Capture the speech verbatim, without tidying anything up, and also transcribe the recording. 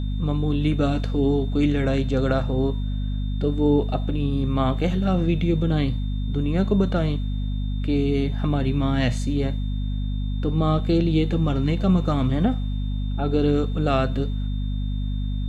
मामूली बात हो, कोई लड़ाई झगड़ा हो, तो वो अपनी माँ के खिलाफ वीडियो बनाएं, दुनिया को बताएं कि हमारी माँ ऐसी है। तो माँ के लिए तो मरने का मकाम है ना। अगर औलाद